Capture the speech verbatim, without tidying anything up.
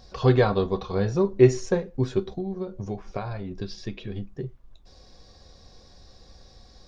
regarde votre réseau et sait où se trouvent vos failles de sécurité.